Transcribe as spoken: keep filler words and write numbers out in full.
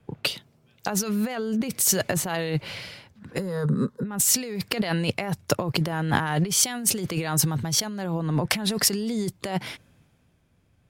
bok. Alltså väldigt så här, man slukar den i ett och den är, det känns lite grann som att man känner honom och kanske också lite